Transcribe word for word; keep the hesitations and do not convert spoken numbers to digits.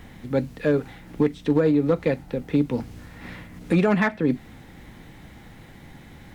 but uh, which the way you look at uh, people. You don't have to. Re-